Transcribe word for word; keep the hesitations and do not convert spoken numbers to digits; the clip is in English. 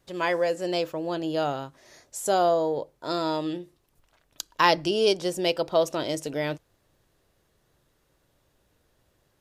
might resonate for one of y'all. So, um, I did just make a post on Instagram